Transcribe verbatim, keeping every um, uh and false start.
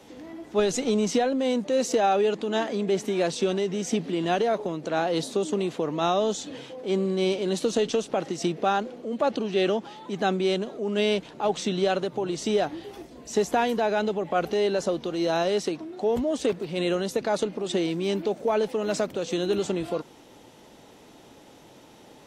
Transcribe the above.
Pues inicialmente se ha abierto una investigación disciplinaria contra estos uniformados. En, en estos hechos participan un patrullero y también un eh, auxiliar de policía. Se está indagando por parte de las autoridades eh, cómo se generó en este caso el procedimiento, cuáles fueron las actuaciones de los uniformados.